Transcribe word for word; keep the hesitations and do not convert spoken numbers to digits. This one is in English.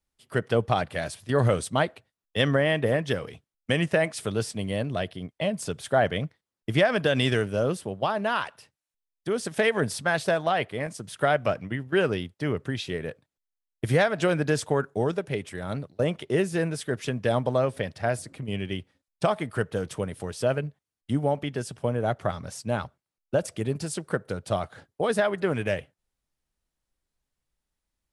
Crypto Podcast with your hosts, Mike, Imran, and Joey. Many thanks for listening in, liking, and subscribing. If you haven't done either of those, well, why not? Do us a favor and smash that like and subscribe button. We really do appreciate it. If you haven't joined the Discord or the Patreon, link is in the description down below. Fantastic community, talking crypto twenty-four seven. You won't be disappointed, I promise. Now, let's get into some crypto talk. Boys, how we doing today?